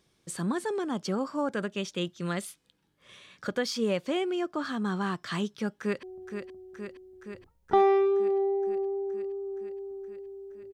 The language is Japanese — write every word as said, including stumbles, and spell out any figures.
様々な情報をお届けしていきます。今年 エフエム 横浜は開局くくくくくくく